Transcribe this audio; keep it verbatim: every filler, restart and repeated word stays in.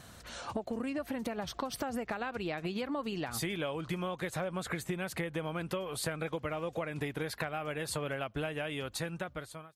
Ocurrido frente a las costas de Calabria. Guillermo Vila. Sí, lo último que sabemos, Cristina, es que de momento se han recuperado cuarenta y tres cadáveres sobre la playa y ochenta personas.